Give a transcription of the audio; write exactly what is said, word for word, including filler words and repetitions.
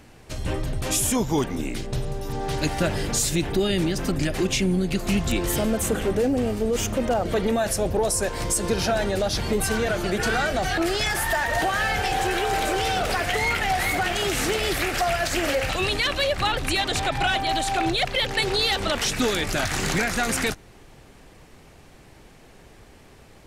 Сьогодні. Это святое место для очень многих людей. Саме цих людей мені було шкода. Поднимаются вопросы содержания наших пенсионеров и ветеранов. Место памяти людей, которые свои жизни положили. У меня воевал дедушка, прадедушка. Мне приятно не было. Что это? Гражданская...